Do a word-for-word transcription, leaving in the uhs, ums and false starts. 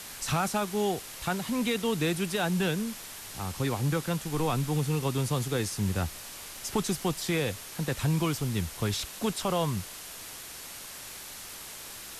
사사구 단 한 개도 내주지 않는 아, 거의 완벽한 투구로 완봉승을 거둔 선수가 있습니다. 스포츠 스포츠의 한때 단골 손님, 거의 식구처럼